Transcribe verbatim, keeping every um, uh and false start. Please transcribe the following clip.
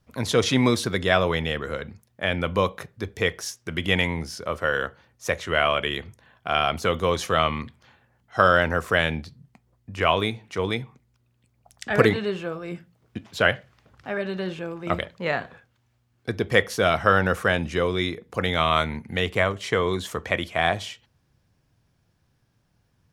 And so she moves to the Galloway neighborhood, and the book depicts the beginnings of her sexuality. Um, so it goes from her and her friend Jolie, Jolie. I putting, read it as Jolie. Sorry? I read it as Jolie. Okay. Yeah. It depicts uh, her and her friend Jolie putting on makeout shows for petty cash.